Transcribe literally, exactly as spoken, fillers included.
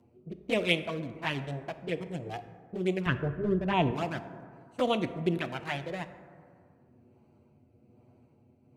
นิดเดียวเองเกาหลีไทยบินแป๊บเดียวก็ถึงแล้วมึงบินไปหาตัวนู่นก็ได้หรือว่าแบบช่วงวันหยุดกูบินกลับมาไทยก็ได้